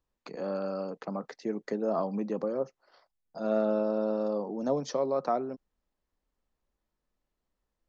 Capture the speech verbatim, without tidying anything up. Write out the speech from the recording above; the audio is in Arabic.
كماركتير وكده او ميديا باير. وناوي ان شاء الله اتعلم